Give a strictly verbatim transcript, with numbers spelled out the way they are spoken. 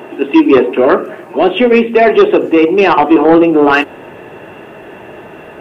the C V S store. Once you reach there, just update me. I'll be holding the line.